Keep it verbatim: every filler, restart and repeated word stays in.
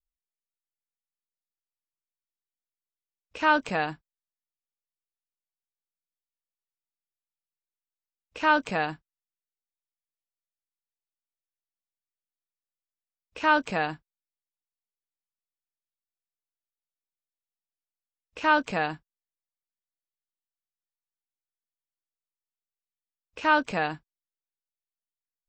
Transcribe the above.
Calca. Calca. Calca. Calca. Calca.